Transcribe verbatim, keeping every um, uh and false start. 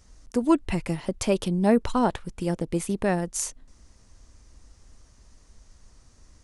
The woodpecker had taken no part with the other busy birds.